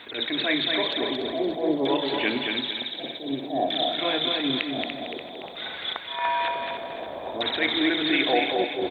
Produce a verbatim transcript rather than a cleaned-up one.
It contains approximately one mole of oxygen. Could I have a I take the liberty of